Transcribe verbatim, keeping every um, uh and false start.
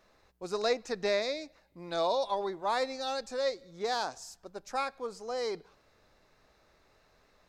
Was it laid today? No. Are we riding on it today? Yes. But the track was laid